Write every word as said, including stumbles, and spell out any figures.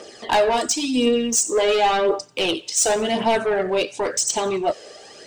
I want to use layout eight, so I'm going to hover and wait for it to tell me what